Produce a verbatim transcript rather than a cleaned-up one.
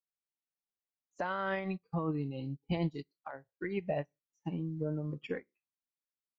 Sine, cosine, and tangent are three best trigonometric.